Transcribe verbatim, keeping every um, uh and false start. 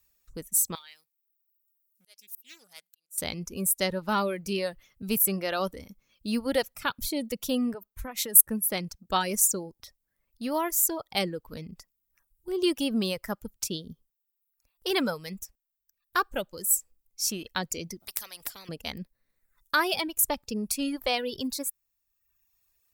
with a smile, that if you had been sent instead of our dear Witzingerode, you would have captured the King of Prussia's consent by assault. You are so eloquent. Will you give me a cup of tea? In a moment. Apropos, she added, becoming calm again, I am expecting two very interesting